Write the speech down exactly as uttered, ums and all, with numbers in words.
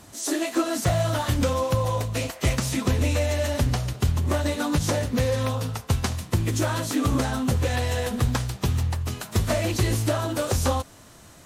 Drives you around the bend. Pages done the